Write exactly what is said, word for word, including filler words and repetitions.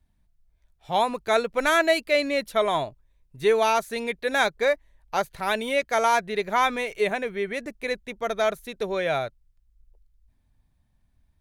हम कल्पना नहि कयने छलहुँ जे वाशिंगटनक स्थानीय कलादीर्घामे एहन विविध कृति प्रदर्शित होयत।